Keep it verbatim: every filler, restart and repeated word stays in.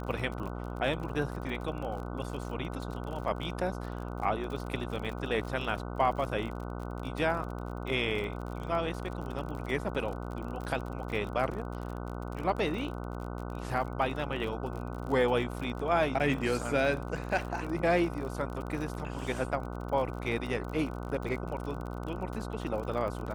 Por ejemplo, hay hamburguesas que tienen como los fosforitos, que son como papitas. Hay otros que literalmente le echan las papas ahí y ya. Eh, y una vez me comí una hamburguesa, pero de un local como que del barrio. Yo la pedí y esa vaina me llegó con un huevo ahí frito. Ay, ay Dios, Dios santo. santo. Yo dije, ay Dios santo, ¿qué es esta hamburguesa tan porquería? Ey, le pegué como dos, dos mordiscos y la boté a la basura.